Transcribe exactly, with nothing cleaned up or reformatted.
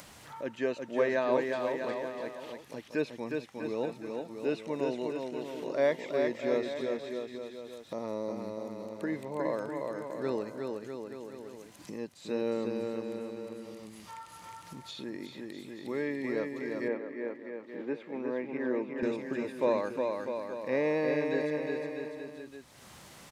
adjust, adjust way out, way out like, like, like, like, like this one. This one will. will. This one will, will, will actually adjust, adjust um, pretty far. Really, really, really. It's um. Let's see. Way up, yeah, yeah, yeah. This one right here will go pretty far, and it's.